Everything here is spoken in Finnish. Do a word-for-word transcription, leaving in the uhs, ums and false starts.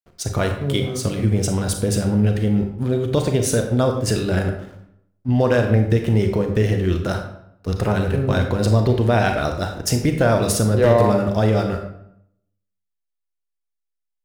se kaikki, mm-hmm. se oli hyvin semmoinen spesia. Mun jotenkin, tostakin se nautti silleen modernin tekniikoin tehdyltä toi traileripaikkoon, ja se vaan tuntui väärältä. Et siinä pitää olla semmoinen tietynlainen ajan